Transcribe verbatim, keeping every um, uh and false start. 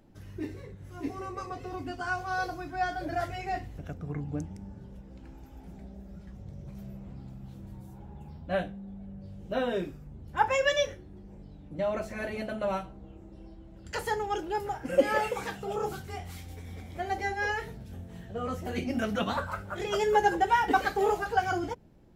Ako naman maturog na tao nga, napuypuyatan, grabe ka. Nakaturog man. Nag! Nag! Apay ba ni? Nya oras ka rin ang damdama? Kasanong nga ma? Makaturog ka. Talaga nga. Ano oras ka rin ang damdama? Ringin madamdama, makaturog ka lang aruda.